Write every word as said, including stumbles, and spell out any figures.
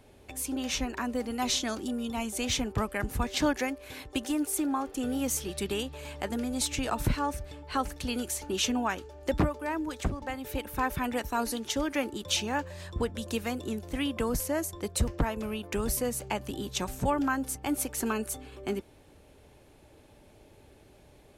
Vaccination under the National Immunization Program for Children begins simultaneously today at the Ministry of Health health clinics nationwide. The program, which will benefit five hundred thousand children each year, would be given in three doses, the two primary doses at the age of four months and six months, and the